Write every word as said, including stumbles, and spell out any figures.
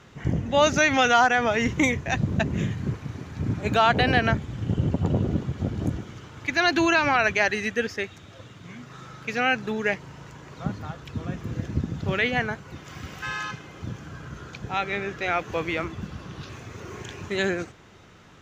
बहुत सही मजा आ रहा है भाई। गार्डन है ना, कितना दूर है हमारा गैरेज इधर से? कितना दूर है? थोड़ा ही है ना। आगे मिलते हैं आपको अभी हम।